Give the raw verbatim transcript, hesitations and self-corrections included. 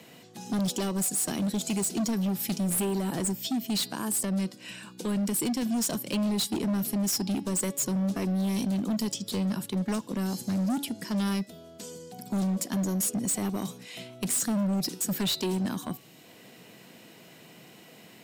Und ich glaube, es ist so ein richtiges Interview für die Seele, also viel, viel Spaß damit. Und das Interview ist auf Englisch, wie immer findest du die Übersetzung bei mir in den Untertiteln auf dem Blog oder auf meinem YouTube-Kanal. Und ansonsten ist er aber auch extrem gut zu verstehen, auch auf